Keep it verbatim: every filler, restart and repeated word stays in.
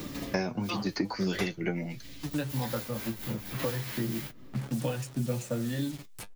euh, envie de découvrir le monde. Complètement d'accord avec toi. Il faut pas rester, il faut pas rester dans sa ville.